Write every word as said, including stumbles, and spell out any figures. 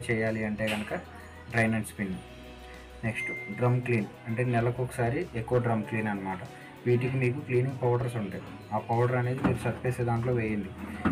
చేయాలి అంటే కనుక drain and spin. Next drum clean అంటే నెలకు ఒకసారి ఎక్కువ డ్రమ్ క్లీన్ అనమాట. వీటికి మీకు క్లీనింగ్ పౌడర్స్ ఉంటాయి. ఆ పౌడర్ అనేది మీరు సర్ఫేస్ దాంట్లో వేయండి.